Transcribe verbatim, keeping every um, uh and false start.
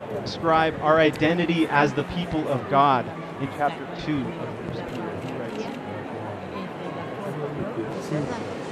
describe our identity as the people of God in chapter two of First Peter. He writes,